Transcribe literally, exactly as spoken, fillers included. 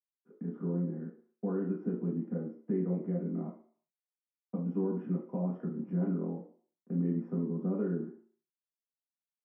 is going there? Or is it simply because they don't get enough absorption of colostrum in general, and maybe some of those other